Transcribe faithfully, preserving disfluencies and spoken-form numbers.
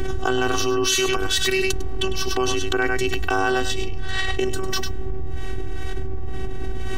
en la resolució per escrit d'un supòsit pràctic a elegir entre un